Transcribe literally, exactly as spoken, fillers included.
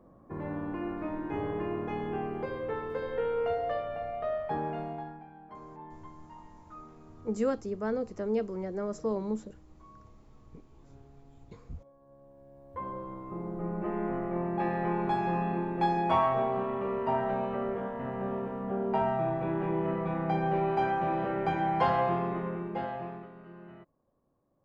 Идиот, ебанутый, там не было ни одного слова мусор.